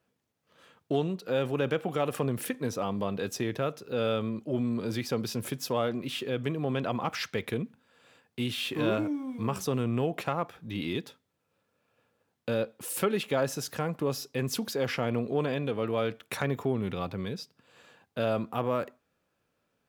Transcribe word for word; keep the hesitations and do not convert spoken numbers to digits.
Und äh, wo der Beppo gerade von dem Fitnessarmband erzählt hat, ähm, um sich so ein bisschen fit zu halten, ich äh, bin im Moment am Abspecken. Ich äh, uh. mache so eine No-Carb-Diät. Äh, völlig geisteskrank. Du hast Entzugserscheinungen ohne Ende, weil du halt keine Kohlenhydrate misst. Ähm, aber